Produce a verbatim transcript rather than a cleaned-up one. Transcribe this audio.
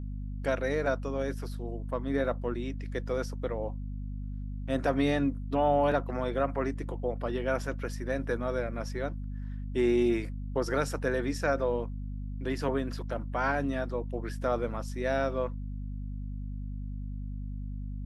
carrera, todo eso, su familia era política y todo eso, pero él también no era como el gran político como para llegar a ser presidente, ¿no? De la nación. Y pues gracias a Televisa lo, le hizo bien su campaña, lo publicitaba demasiado.